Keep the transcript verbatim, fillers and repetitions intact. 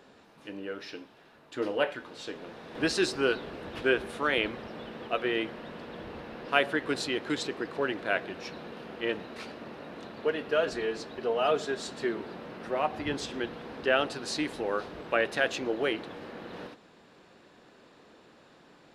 in the ocean to an electrical signal. This is the, the frame of a high-frequency acoustic recording package. And what it does is it allows us to drop the instrument down to the seafloor by attaching a weight.